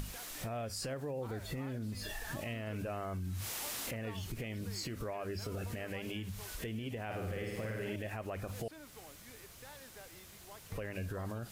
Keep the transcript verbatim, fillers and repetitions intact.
uh, several older tunes, and um, and it just became super obvious that, like, man, they need they need to have a bass player. They need to have like a full player and a drummer.